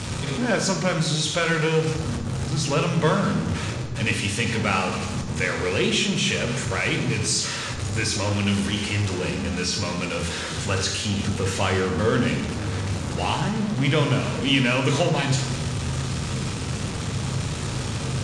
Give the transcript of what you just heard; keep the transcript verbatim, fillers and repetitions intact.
Yeah, sometimes it's just better to just let them burn. And if you think about their relationship, right, it's this moment of rekindling and this moment of let's keep the fire burning. Why? We don't know. You know, the coal mines